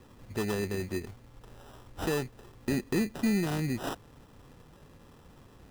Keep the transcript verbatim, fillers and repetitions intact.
So, in eighteen ninety...